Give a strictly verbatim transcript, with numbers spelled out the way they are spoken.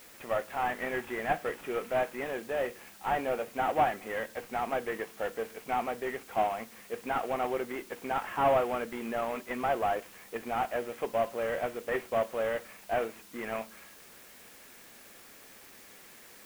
of our time, energy, and effort to it, but at the end of the day, I know that's not why I'm here. It's not my biggest purpose. It's not my biggest calling. It's not what I want to be. It's not how I want to be known in my life. It's not as a football player, as a baseball player, as, you know,